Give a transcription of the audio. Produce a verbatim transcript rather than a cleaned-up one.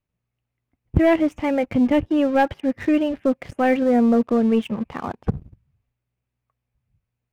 Throughout his time at Kentucky, Rupp's recruiting focused largely on local and regional talent.